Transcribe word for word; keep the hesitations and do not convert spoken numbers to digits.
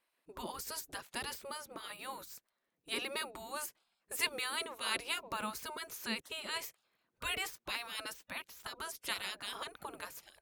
بہٕ اوسُس دفترس منٛز مایوس ییٚلہ مےٚ بوٗز ز میٲنۍ واریاہ بھروسہٕ منٛد سٲتھی ٲسۍ بٔڑس پیمانس پیٹھ سبز چراگاہن کن گژھان۔